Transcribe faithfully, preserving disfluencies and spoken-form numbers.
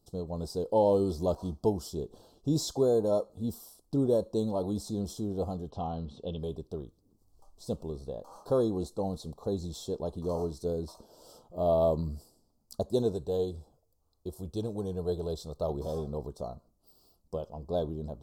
may want to say, oh, it was lucky. Bullshit. He squared up. He f- threw that thing like we see him shoot it a hundred times, and he made the three. Simple as that. Curry was throwing some crazy shit like he always does. Um, at the end of the day, if we didn't win it in regulation, I thought we had it in overtime. But I'm glad we didn't have